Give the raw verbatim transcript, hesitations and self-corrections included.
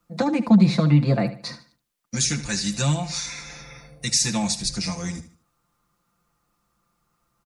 dans les conditions du direct. Monsieur le Président, Excellence, puisque j'envoie une...